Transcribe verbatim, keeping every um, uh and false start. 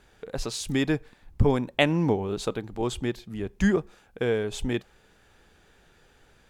altså smitte på en anden måde, så den kan både smitte via dyr, øh, smitte